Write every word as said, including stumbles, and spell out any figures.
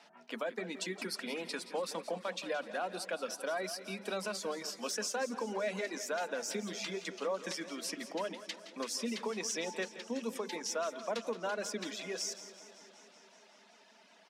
que vai permitir que os clientes possam compartilhar dados cadastrais e transações. Você sabe como é realizada a cirurgia de prótese do silicone? No Silicone Center, tudo foi pensado para tornar as cirurgias